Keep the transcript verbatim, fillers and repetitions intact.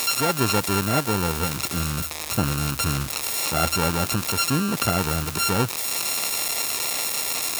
judges at the inaugural event in twenty nineteen. Last year I got some Christine McCarver onto the show.